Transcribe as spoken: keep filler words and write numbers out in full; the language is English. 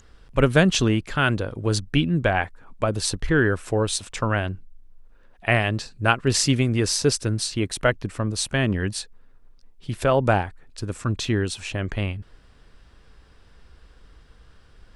But eventually Khanda was beaten back by the superior force of Turenne, and, not receiving the assistance he expected from the Spaniards, he fell back to the frontiers of Champagne.